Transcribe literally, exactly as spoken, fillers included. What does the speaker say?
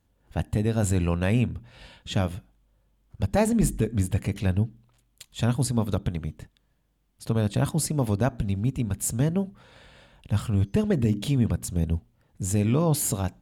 והתדר הזה לא נעים. עכשיו, מתי זה מזד... מזדקק לנו? שאנחנו עושים עבודה פנימית. זאת אומרת, שאנחנו עושים עבודה פנימית עם עצמנו, אנחנו יותר מדייקים עם עצמנו. זה לא סרט